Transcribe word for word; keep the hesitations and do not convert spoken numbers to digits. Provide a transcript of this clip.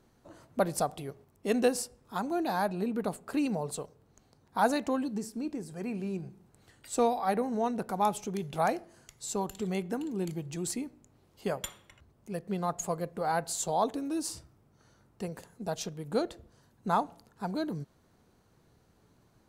but it's up to you. In this, I'm going to add a little bit of cream also. As I told you, this meat is very lean, so I don't want the kebabs to be dry. So to make them a little bit juicy, here, let me not forget to add salt in this. I think that should be good. Now I'm going to